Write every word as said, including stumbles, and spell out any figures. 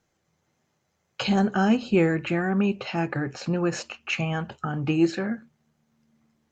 Can I hear Jeremy Taggart's newest chant on Deezer?